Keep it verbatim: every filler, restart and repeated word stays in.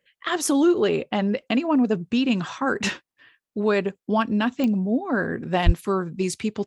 Absolutely. And anyone with a beating heart would want nothing more than for these people